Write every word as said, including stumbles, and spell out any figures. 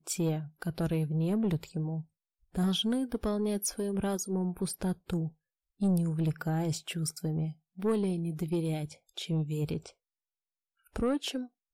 те, которые внемлют ему, должны дополнять своим разумом пустоту и, не увлекаясь чувствами, более не доверять, чем верить. Впрочем,